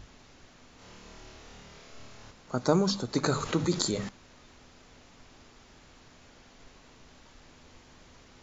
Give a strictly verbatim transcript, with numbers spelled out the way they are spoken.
Потому что ты как в тупике.